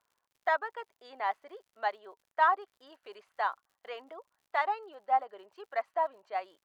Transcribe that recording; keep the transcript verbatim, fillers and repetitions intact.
తబకత్ ఈ నాసిరి మరియు తారిక్ ఈ ఫిరిస్తా రెండు తరైన్ యుద్ధాల గురించి ప్రస్తావించాయి.